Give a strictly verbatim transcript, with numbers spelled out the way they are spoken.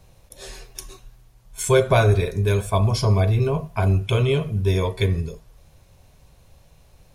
Fue padre del famoso marino Antonio de Oquendo.